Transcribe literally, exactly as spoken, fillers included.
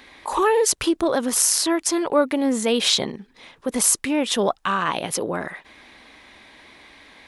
Corns people of a certain organization, with a spiritual eye, as it were.